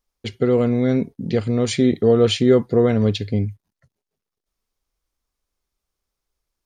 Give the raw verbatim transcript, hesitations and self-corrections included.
espero genuen diagnosi-ebaluazio proben emaitzekin.